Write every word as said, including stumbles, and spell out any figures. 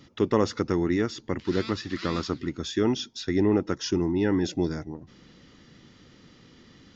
totes les categories per poder classificar les aplicacions seguint una taxonomia més moderna.